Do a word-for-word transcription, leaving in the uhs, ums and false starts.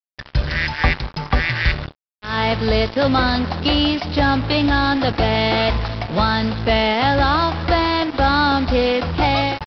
Five little monkeys jumping on the bed. One fell off and bumped his head.